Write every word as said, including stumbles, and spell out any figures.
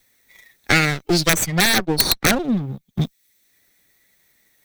ah, os vacinados, há um,